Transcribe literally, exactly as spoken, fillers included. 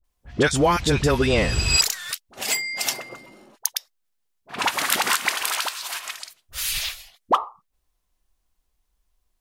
Just watch until the end.